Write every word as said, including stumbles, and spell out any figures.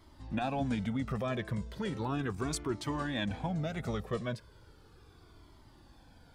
Not only do we provide a complete line of respiratory and home medical equipment,